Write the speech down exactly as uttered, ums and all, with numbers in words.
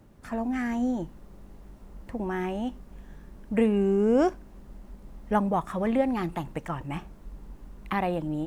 เขาแล้วไงถูกไหมหรือลองบอกเขาว่าเลื่อนงานแต่งไปก่อนไหมอะไรอย่างนี้